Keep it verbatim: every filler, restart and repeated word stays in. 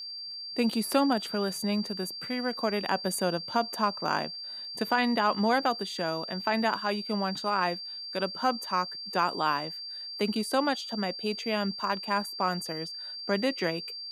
Thank you so much for listening to this pre-recorded episode of Pub Talk Live. To find out more about the show and find out how you can watch live, go to pub talk dot live. Thank you so much to my Patreon podcast sponsors, Brenda Drake,